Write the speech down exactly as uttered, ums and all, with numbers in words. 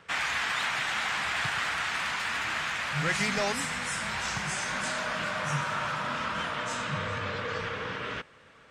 Reguilón.